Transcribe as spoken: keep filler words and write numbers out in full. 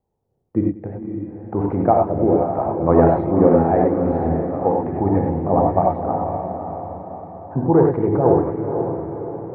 Tyttö, tuskin kahta vuotta, nojasi ujona äitinsä, otti kuitenkin palan vastaan. Hän pureskeli kauheasti.